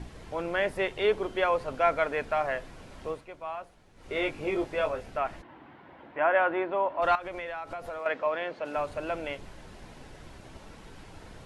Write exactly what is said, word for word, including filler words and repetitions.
उनमें से एक रुपया वो सदका कर देता है तो उसके पास एक ही रुपया बचता है। प्यारे अजीज़ों, और आगे मेरे आका सरवर कौनैन सल्लल्लाहु अलैहि वसल्लम ने